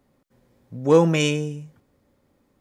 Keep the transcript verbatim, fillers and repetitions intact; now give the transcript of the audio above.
Woo me.